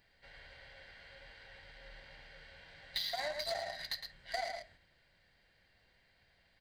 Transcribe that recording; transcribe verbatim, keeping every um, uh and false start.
Sharp left, then.